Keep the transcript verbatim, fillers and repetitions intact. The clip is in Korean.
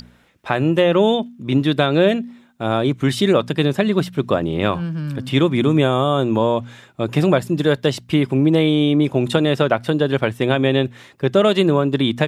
반대로 민주당은 어, 이 불씨를 어떻게든 살리고 싶을 거 아니에요. 그러니까 뒤로 미루면 뭐 어, 계속 말씀드렸다시피 국민의힘이 공천에서 낙천자들 발생하면은 그 떨어진 의원들이 이탈